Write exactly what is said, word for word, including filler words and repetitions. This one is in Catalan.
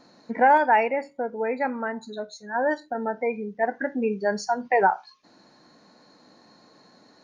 L'entrada d'aire es produeix amb manxes accionades pel mateix intèrpret mitjançant pedals.